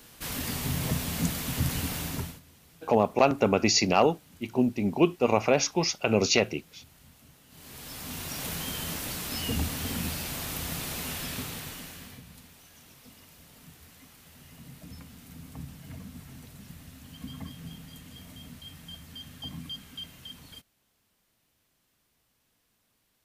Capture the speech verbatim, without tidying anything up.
Com a planta medicinal i contingut de refrescos energètics.